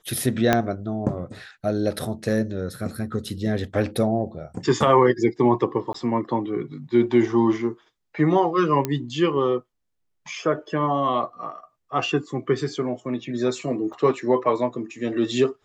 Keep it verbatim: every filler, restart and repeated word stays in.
Tu sais bien, maintenant, euh, à la trentaine, euh, train-train quotidien, j'ai pas le temps, quoi. C'est ça, ouais, exactement. T'as pas forcément le temps de, de, de jouer au jeu. Puis moi, en vrai, j'ai envie de dire, euh, chacun a- achète son P C selon son utilisation. Donc toi, tu vois, par exemple, comme tu viens de le dire,